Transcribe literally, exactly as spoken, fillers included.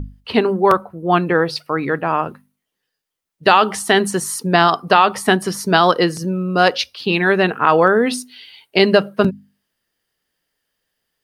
can work wonders for your dog. Dog sense of smell, dog sense of smell is much keener than ours. And the